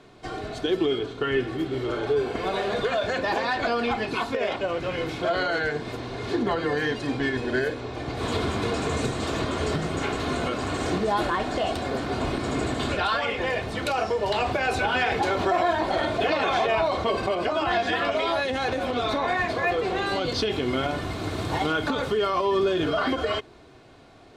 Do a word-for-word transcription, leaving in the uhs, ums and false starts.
Stapling is crazy. You leave it like this. Look, the hat don't even fit. No, don't even fit. Hey, you know your head too big for that. Yeah, I like that. twenty minutes. You gotta move a lot faster than that. Yeah, bro. Yeah. Come on, man. I ain't had this from the top. One chicken, man. Man, I cook for y'all old lady, man.